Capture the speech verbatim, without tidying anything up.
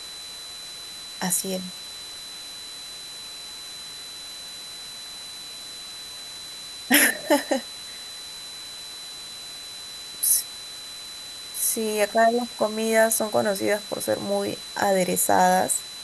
Así es. S sí, acá las comidas son conocidas por ser muy aderezadas.